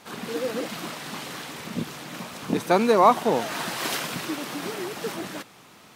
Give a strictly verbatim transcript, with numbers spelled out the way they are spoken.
Están debajo.